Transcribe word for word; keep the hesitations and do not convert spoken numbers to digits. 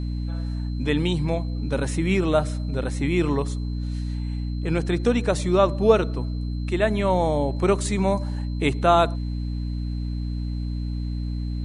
del mismo, de recibirlas, de recibirlos, en nuestra histórica ciudad puerto, que el año próximo está